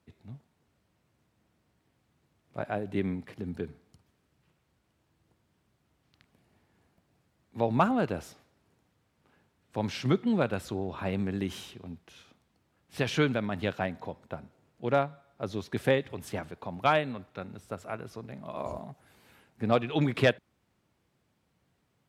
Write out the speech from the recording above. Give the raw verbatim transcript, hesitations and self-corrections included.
Ne? Bei all dem Klimbim. Warum machen wir das? Warum schmücken wir das so heimelig? Und es ist ja schön, wenn man hier reinkommt dann, oder? Also es gefällt uns, ja, wir kommen rein und dann ist das alles so ein Ding, oh. Genau den umgekehrten